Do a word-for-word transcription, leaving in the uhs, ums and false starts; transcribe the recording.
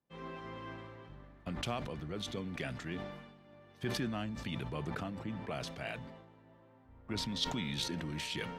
On top of the redstone gantry, fifty-nine feet above the concrete blast pad, Grissom squeezed into his ship.